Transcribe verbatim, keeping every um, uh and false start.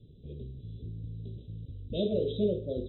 Now that our center parts